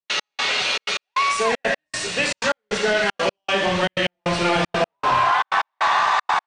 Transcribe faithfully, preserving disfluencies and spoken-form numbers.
So, yeah, this show is going out live on radio tonight.